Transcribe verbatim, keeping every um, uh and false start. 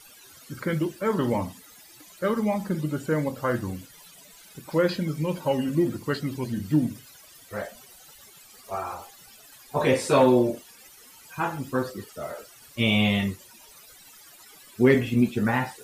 It can do everyone. Everyone can do the same what I do. The question is not how you look, the question is what you do. Right. Wow. Okay, so how did you first get started? And where did you meet your master?